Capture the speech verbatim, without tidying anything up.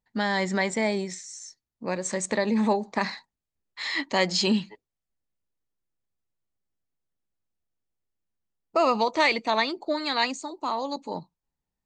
Mas, mas é isso. Agora é só esperar ele voltar. Tadinho. Pô, vai voltar. Ele tá lá em Cunha, lá em São Paulo, pô.